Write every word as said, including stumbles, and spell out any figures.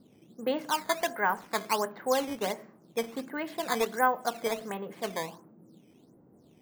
Based on photographs from our tour leaders, the situation on the ground appears manageable.